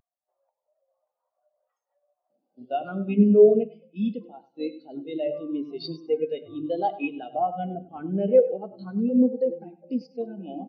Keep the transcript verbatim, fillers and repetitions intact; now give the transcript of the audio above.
උදානම් වෙන්න ඕනේ. ඊට පස්සේ කල් වේලා ඇතුළු මේ සෙෂන්ස් දෙකට ඉඳලා ඒ ලබා ගන්න පන්නරේ ඔයා තනියම පුතේ ප්‍රැක්ටිස් කරනවා.